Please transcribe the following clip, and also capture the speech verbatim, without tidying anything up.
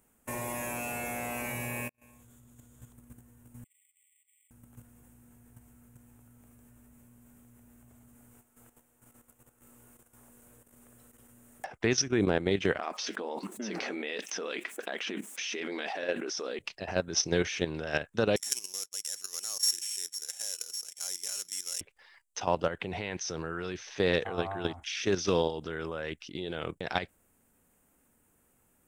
Basically, my major obstacle to commit to like actually shaving my head was like I had this notion that that I couldn't look like everyone else who shaves their head. I was like, oh, you gotta be like tall, dark, and handsome, or really fit, or like really chiseled, or like, you know, I